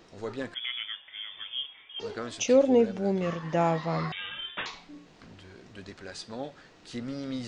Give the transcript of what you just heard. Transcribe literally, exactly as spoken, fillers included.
On voit bien que... On a quand même ce Черный бумер, Дава. De, de déplacement qui est minimisé.